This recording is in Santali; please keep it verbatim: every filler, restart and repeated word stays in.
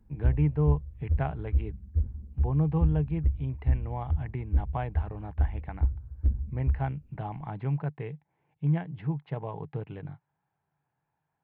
ᱜᱟᱹᱰᱤ ᱫᱚ ᱮᱴᱟᱜ ᱞᱟᱹᱜᱤᱫ ᱵᱚᱱᱚᱫᱚᱞ ᱞᱟᱹᱜᱤᱫ ᱤᱧ ᱴᱷᱮᱱ ᱱᱚᱶᱟ ᱟᱹᱰᱤ ᱱᱟᱯᱟᱭ ᱫᱷᱟᱨᱚᱱᱟ ᱛᱟᱦᱮᱸ ᱠᱟᱱᱟ, ᱢᱮᱱᱠᱷᱟᱱ ᱫᱟᱢ ᱟᱸᱡᱚᱢ ᱠᱟᱛᱮ ᱤᱧᱟᱹᱜ ᱡᱷᱩᱸᱠ ᱪᱟᱵᱟ ᱩᱛᱟᱹᱨ ᱞᱮᱱᱟ ᱾